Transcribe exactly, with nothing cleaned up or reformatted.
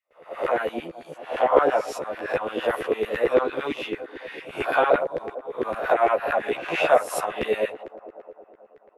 pra ir trabalhar, sabe? Ela já foi dez horas do meu dia. E, cara, tá, tá bem puxado, sabe? É,